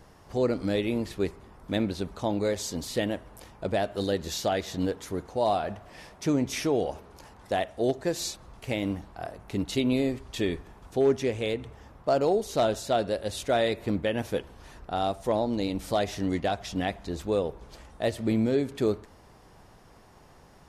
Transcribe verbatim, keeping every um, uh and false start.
Important meetings with members of Congress and Senate about the legislation that's required to ensure that AUKUS can uh, continue to forge ahead, but also so that Australia can benefit uh, from the Inflation Reduction Act as well as we move to a